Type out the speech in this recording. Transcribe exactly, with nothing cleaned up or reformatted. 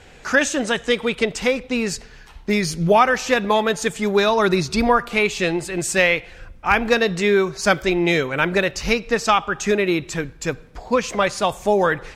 Christians, I think we can take these, these watershed moments, if you will, or these demarcations and say, I'm going to do something new, and I'm going to take this opportunity to, to push myself forward